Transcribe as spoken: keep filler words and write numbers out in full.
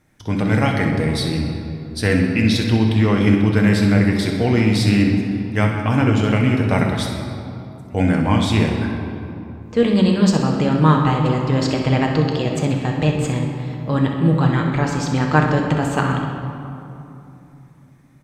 Kuntamme rakenteisiin, sen instituutioihin, kuten esimerkiksi poliisiin, ja analysoida niitä tarkasti. Ongelma on siellä. Thüringenin osavaltion maapäivillä työskentelevä tutkija Jennifer Petzen on mukana rasismia kartoittavassa